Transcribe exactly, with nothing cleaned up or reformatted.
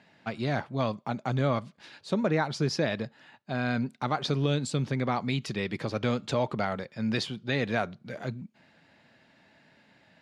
Uh, yeah, well, I, I know I've, somebody actually said, um, I've actually learned something about me today because I don't talk about it. And this was, they had, had a,